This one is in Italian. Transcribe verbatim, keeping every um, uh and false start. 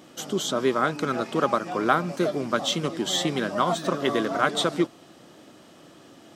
Augustus aveva anche una natura barcollante, un bacino più simile al nostro e delle braccia più